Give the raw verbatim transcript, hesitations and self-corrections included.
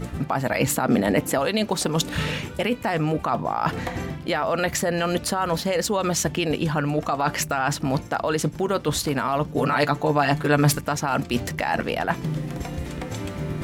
reissaaminen, että se oli niinku semmoista erittäin mukavaa. Ja onneksi sen on nyt saanut Suomessakin ihan mukavaksi taas, mutta oli se pudotus siinä alkuun aika kova ja kyllä mä sitä tasaan pitkään vielä.